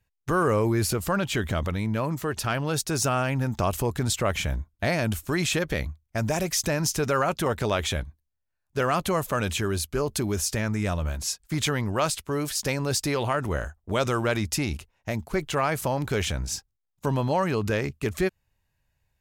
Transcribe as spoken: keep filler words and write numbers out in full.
Burrow is a furniture company known for timeless design and thoughtful construction, and free shipping, and that extends to their outdoor collection. Their outdoor furniture is built to withstand the elements, featuring rust-proof stainless steel hardware, weather-ready teak, and quick-dry foam cushions. For Memorial Day, get fifty